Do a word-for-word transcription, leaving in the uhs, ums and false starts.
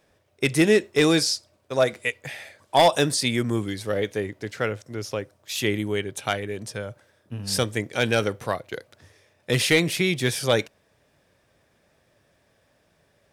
it didn't. It was like it, all M C U movies, right? They they try to this like shady way to tie it into mm. something another project, and Shang-Chi just like